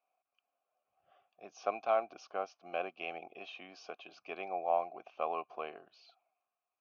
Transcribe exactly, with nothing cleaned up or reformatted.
It sometimes discussed metagaming issues such as getting along with fellow players.